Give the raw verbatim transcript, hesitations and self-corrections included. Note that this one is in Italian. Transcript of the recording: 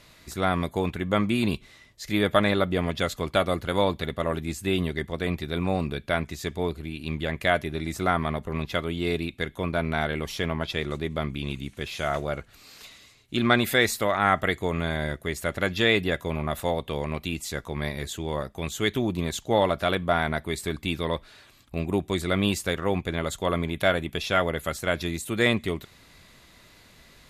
Islam contro i bambini. Scrive Panella, abbiamo già ascoltato altre volte le parole di sdegno che i potenti del mondo e tanti sepolcri imbiancati dell'Islam hanno pronunciato ieri per condannare lo sceno macello dei bambini di Peshawar. Il manifesto apre con eh, questa tragedia, con una foto notizia come sua consuetudine, scuola talebana, questo è il titolo. Un gruppo islamista irrompe nella scuola militare di Peshawar e fa strage di studenti, oltre